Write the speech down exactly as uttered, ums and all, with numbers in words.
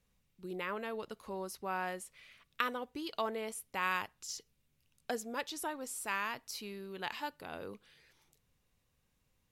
We now know what the cause was. And I'll be honest that as much as I was sad to let her go,